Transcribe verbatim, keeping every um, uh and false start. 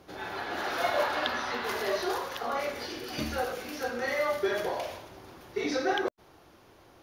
He's a, he's a male bimbo. He's a bimbo.